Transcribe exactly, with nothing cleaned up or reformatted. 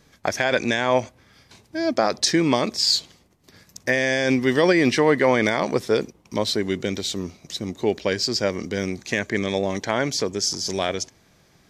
I've had it now eh, about two months, and we really enjoy going out with it. Mostly we've been to some, some cool places, haven't been camping in a long time, so this has allowed us